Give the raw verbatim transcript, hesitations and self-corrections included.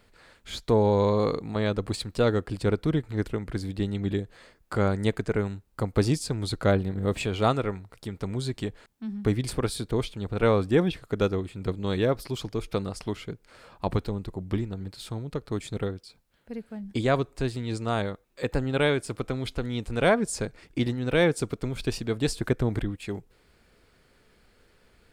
что моя, допустим, тяга к литературе, к некоторым произведениям или к некоторым композициям музыкальным и вообще жанрам, каким-то музыке mm-hmm. появились просто из-за того, что мне понравилась девочка когда-то очень давно, и я слушал то, что она слушает. А потом он такой, блин, а мне это самому так-то очень нравится. Прикольно. И я вот, кстати, не знаю, это мне нравится, потому что мне это нравится, или мне нравится, потому что я себя в детстве к этому приучил.